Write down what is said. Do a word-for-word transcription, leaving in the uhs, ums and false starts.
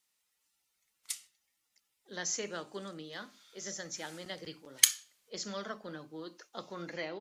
La seva economia és essencialment agrícola, és molt reconegut el conreu